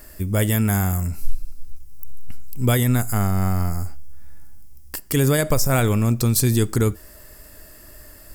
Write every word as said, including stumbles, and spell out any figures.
vayan a vayan a, a que les vaya a pasar algo, ¿no? Entonces yo creo